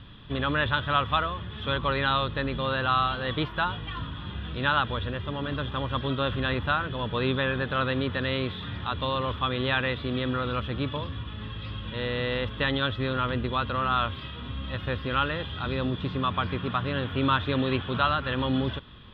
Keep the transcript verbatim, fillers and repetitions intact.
Mi nombre es Ángel Alfaro, soy el coordinador técnico de la de pista y nada, pues en estos momentos estamos a punto de finalizar. Como podéis ver detrás de mí tenéis a todos los familiares y miembros de los equipos. Eh, este año han sido unas veinticuatro horas excepcionales, ha habido muchísima participación, encima ha sido muy disputada, tenemos muchos